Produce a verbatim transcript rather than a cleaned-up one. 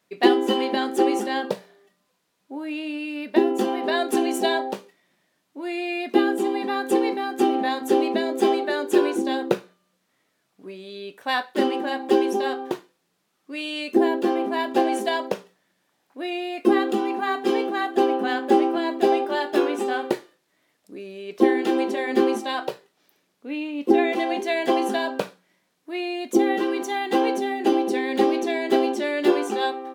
We bounce and we bounce and we stop. We bounce and we bounce and we stop. We bounce and we bounce and we bounce and we bounce and we bounce and we bounce and we stop. We clap and we clap and we stop. We clap and we clap and we stop. We clap and we clap and we clap and we clap and we clap and we clap and we stop. We turn and we turn and we stop. We turn and we turn and we stop. We turn and we turn and we turn and we turn and we turn and we turn and we stop.